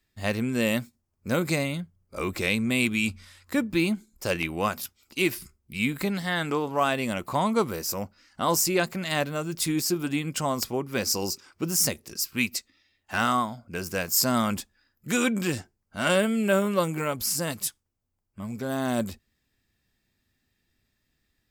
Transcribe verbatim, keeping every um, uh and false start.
Had him there. Okay, okay, maybe. Could be. Tell you what, if you can handle riding on a cargo vessel, I'll see I can add another two civilian transport vessels with the sector's fleet. How does that sound? Good. I'm no longer upset. I'm glad.